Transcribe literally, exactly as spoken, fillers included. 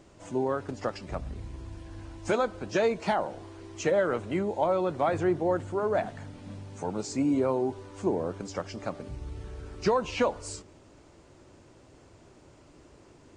Fluor Construction Company. Philip J. Carroll, Chair of New Oil Advisory Board for Iraq, former C E O, Fluor Construction Company. George Shultz,